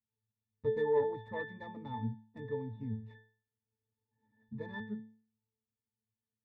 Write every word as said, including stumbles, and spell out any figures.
but they were always charging down the mountain and going huge. Then after